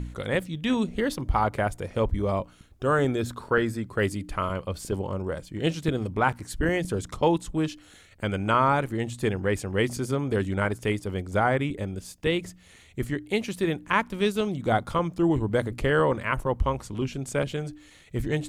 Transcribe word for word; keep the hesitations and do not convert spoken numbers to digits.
And if you do, here's some podcasts to help you out during this crazy, crazy time of civil unrest. If you're interested in the Black experience, there's Code Switch and The Nod. If you're interested in race and racism, there's United States of Anxiety and The Stakes. If you're interested in activism, you got Come Through with Rebecca Carroll and Afro Punk Solution Sessions. If you're interested